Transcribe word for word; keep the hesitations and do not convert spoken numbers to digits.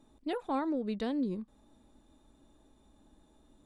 No harm will be done to you.